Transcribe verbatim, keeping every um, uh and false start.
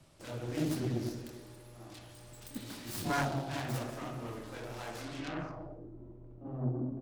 Uh, the music is uh, small and up front where we play the high C minor. Um,